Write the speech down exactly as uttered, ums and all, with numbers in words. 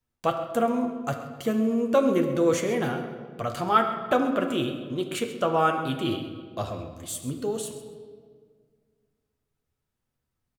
पत्रम् अत्यन्तं निर्दोषेण प्रथमाट्टं प्रति निक्षिप्तवान् इति अहं विस्मितोऽस्मि।